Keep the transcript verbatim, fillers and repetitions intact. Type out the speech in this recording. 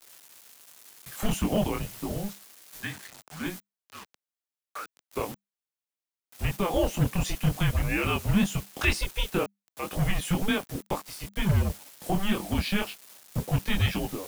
Il faut se rendre à l'évidence dès que je voulais. Pardon. Mes parents sont aussitôt prévenus et Alain Boulet se précipite à, à Trouville-sur-Mer pour participer aux premières recherches aux côtés des gendarmes.